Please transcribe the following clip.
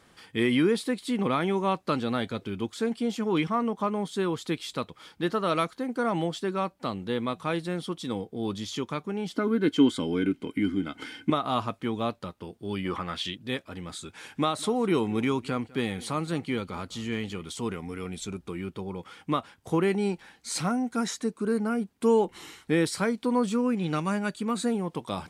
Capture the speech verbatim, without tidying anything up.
えー、優越的地位の乱用があったんじゃないかという独占禁止法違反の可能性を指摘したと。でただ楽天から申し出があったんで、まあ、改善措置の実施を確認した上で調査を終えるというふうな、まあ、発表があったという話であります。まあ、送料無料キャンペーンさんぜんきゅうひゃくはちじゅうえん以上で送料無料にするというところ、まあ、これに参加してくれないと、えー、サイトの上位に名前が来ませんよとか